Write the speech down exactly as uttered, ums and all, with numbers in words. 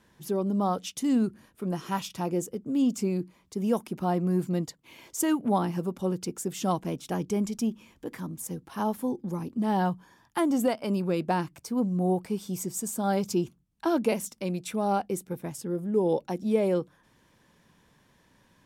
They're on the march too, from the hashtaggers at Me Too to the Occupy movement. So why have a politics of sharp-edged identity become so powerful right now? And is there any way back to a more cohesive society? Our guest, Amy Chua, is Professor of Law at Yale.